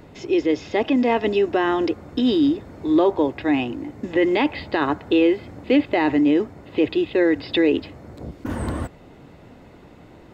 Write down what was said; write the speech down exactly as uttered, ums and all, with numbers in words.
This is a Second Avenue bound E local train. The next stop is Fifth Avenue, fifty-third Street.